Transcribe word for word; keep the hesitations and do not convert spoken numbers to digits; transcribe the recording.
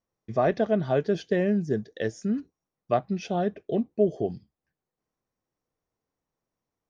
Die weiteren Haltestellen sind Essen, Wattenscheid und Bochum.